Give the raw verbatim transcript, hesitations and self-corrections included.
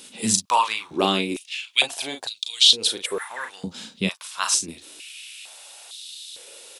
His body writhed, went through contortions which were horrible, yet fascinating.